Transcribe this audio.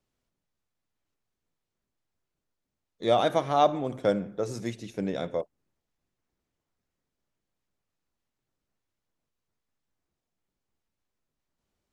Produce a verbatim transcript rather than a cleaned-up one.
Ja, einfach haben und können. Das ist wichtig, finde ich einfach.